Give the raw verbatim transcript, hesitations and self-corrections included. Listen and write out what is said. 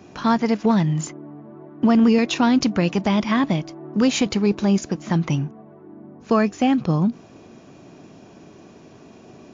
positive ones. When we are trying to break a bad habit, wish it to replace with something. For example,